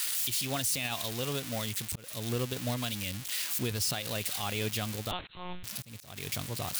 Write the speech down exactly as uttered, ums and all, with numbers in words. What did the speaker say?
If you want to stand out a little bit more, you can put a little bit more money in with a site like audio jungle dot com. I think it's audio jungle dot